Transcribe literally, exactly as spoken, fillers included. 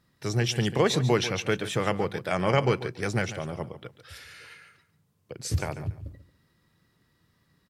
Это значит, что не просят больше, а что это все работает. А оно работает. Я знаю, что оно работает. Это странно.